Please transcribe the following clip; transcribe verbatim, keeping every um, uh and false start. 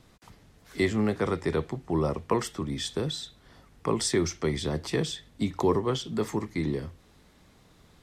És una carretera popular pels turistes pels seus paisatges i corbes de forquilla.